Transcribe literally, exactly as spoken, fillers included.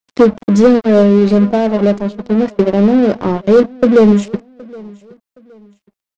pour dire euh, j'aime pas avoir l'attention de moi, c'est vraiment un réel problème.